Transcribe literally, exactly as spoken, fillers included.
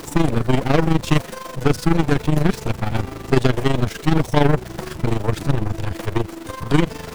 څه دوی اوري چې د سولې د ټینګښت لپاره د جګړې له ښکېلو خواوو خپلې غوښتنې مطرح کوي. دوی